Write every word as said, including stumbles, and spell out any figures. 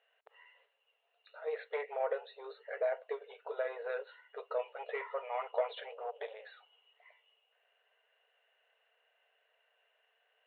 High-speed modems use adaptive equalizers to compensate for non-constant group delays.